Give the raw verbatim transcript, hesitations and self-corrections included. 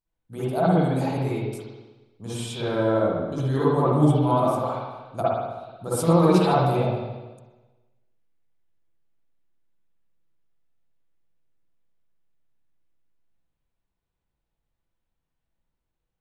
بيتأمن من ناحيتين. مش آه، مش بيروح ملبوس بمعنى أصح، لا. بس هو ملوش حد يعني.